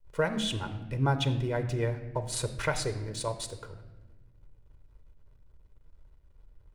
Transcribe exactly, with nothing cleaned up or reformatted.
Frenchman imagined the idea of suppressing this obstacle.